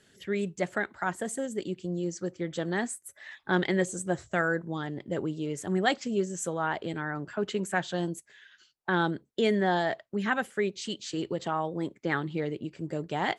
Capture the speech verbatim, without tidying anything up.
three different processes that you can use with your gymnasts. Um, and this is the third one that we use. And we like to use this a lot in our own coaching sessions. Um, in the, we have a free cheat sheet, which I'll link down here that you can go get.